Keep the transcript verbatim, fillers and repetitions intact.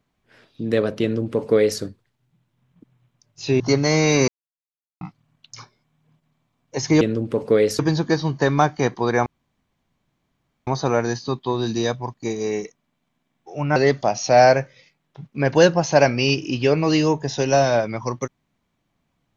debatiendo un poco eso. Sí, tiene, es que yo, Debatiendo un poco yo eso. pienso que es un tema que podríamos hablar de esto todo el día porque una de pasar, me puede pasar a mí y yo no digo que soy la mejor